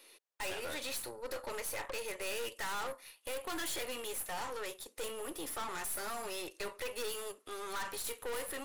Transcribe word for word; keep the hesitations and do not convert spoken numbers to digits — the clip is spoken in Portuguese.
Aí livro de estudo eu comecei a perder e tal. E aí quando eu chego em Miss Dalloway, que tem muita informação, e eu peguei um, um lápis de cor e fui